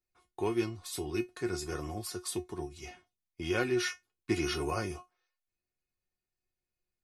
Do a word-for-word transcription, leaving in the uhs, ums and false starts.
Ковин с улыбкой развернулся к супруге. «Я лишь переживаю.